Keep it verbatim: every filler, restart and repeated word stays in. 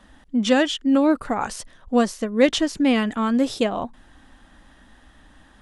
Judge Norcross was the richest man on the hill.